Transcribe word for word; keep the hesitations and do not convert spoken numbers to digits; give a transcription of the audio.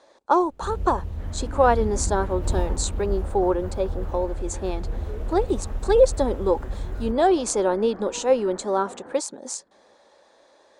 "Oh, Papa!" she cried in a startled tone, springing forward and taking hold of his hand. "Please, please don't look. You know you said I need not show you until after Christmas."